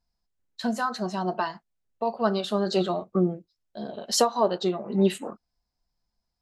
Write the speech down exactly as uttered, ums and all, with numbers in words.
成箱成箱的搬，包括你说的这种，嗯，呃，消耗的这种衣服。